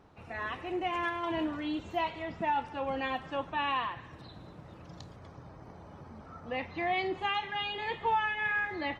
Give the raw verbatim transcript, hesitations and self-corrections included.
Back and down and reset yourself so we're not so fast. Lift your inside rein in the corner. Lift